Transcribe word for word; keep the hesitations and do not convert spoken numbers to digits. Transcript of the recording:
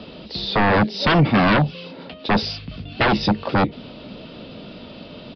So it somehow just basically